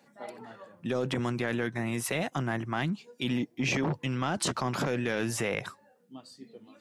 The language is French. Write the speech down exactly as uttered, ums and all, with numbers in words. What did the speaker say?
Lors du mondial organisé en Allemagne, il joue un match contre le Zaïre.